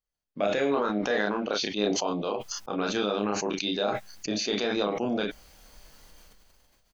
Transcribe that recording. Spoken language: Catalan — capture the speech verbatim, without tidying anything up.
Bateu la mantega en un recipient fondo amb l'ajuda d'una forquilla fins que quedi al punt de